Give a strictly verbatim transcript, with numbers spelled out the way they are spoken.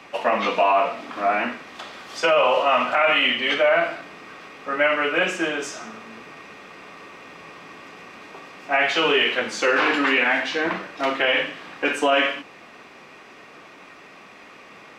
from the bottom, right? So um, how do you do that? Remember, this is actually a concerted reaction, okay? It's like